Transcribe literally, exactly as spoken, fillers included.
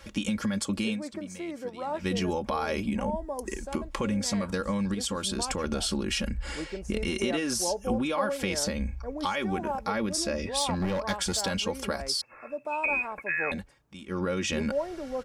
the incremental gains to be made for the individual by, you know, putting some of their own resources toward the solution. It, it is, we are facing, I would, I would say, some real existential threats. And the erosion